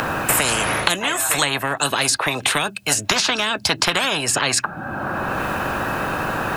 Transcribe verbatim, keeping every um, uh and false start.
A new flavor of ice cream truck is dishing out to today's ice cream.